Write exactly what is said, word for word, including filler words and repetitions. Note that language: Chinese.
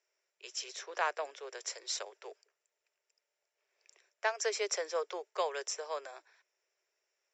以及粗大动作的成熟度。当这些成熟度够了之后呢，